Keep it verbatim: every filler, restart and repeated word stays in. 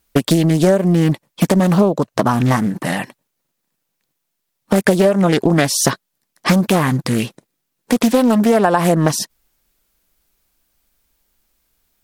kiinni Jörniin ja tämän houkuttavaan lämpöön. Vaikka Jörn oli unessa, hän kääntyi, veti Venlan vielä lähemmäs